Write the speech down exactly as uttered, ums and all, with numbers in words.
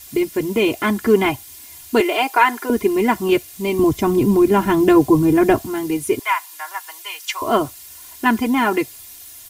đến vấn đề an cư này. Bởi lẽ có an cư thì mới lạc nghiệp, nên một trong những mối lo hàng đầu của người lao động mang đến diễn đàn đó là vấn đề chỗ ở. Làm thế nào để